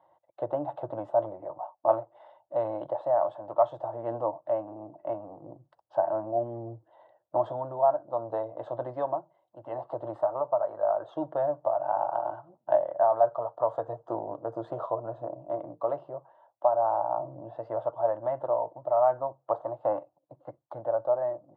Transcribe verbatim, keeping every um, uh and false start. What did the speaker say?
que tengas que utilizar el idioma, ¿vale? Eh, ya sea, o sea, en tu caso estás viviendo en, en, o sea, en un, digamos, en un lugar donde es otro idioma y tienes que utilizarlo para ir al súper, para eh, hablar con los profes de, tu, de tus hijos, no sé, en, en colegio, para, no sé si vas a coger el metro o comprar algo, pues tienes que, que, que interactuar en,